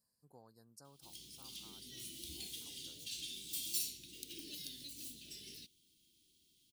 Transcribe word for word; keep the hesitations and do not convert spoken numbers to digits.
經過印洲塘三亞村鵝頭咀